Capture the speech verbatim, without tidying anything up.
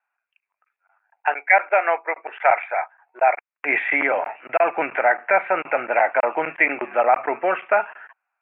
En cas de no proposar-se la rescissió del contracte, s'entendrà que el contingut de la proposta